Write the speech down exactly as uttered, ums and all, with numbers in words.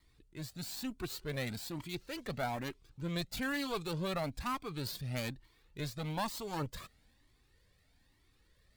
is the supraspinatus. So if you think about it, the material of the hood on top of his head is the muscle on top.